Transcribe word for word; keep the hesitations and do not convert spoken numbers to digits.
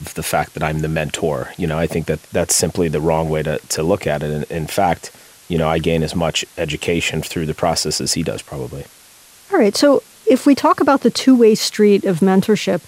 the fact that I'm the mentor. You know, I think that that's simply the wrong way to, to look at it. And in fact, you know, I gain as much education through the process as he does probably. All right. So if we talk about the two-way street of mentorship,